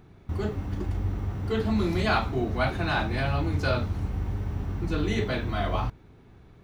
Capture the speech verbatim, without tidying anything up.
ก็ก็ถ้ามึงไม่อยากผูกไว้ขนาดนี้แล้วมึงจะมึงจะรีบไปทำไมวะ